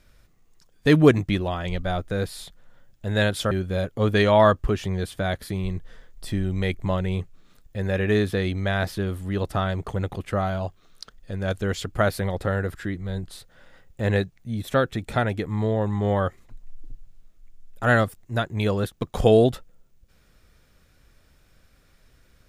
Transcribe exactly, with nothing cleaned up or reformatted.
they wouldn't be lying about this. And then it started that, oh, they are pushing this vaccine to make money, and that it is a massive real-time clinical trial, and that they're suppressing alternative treatments. And it you start to kind of get more and more, I don't know if not nihilist, but cold.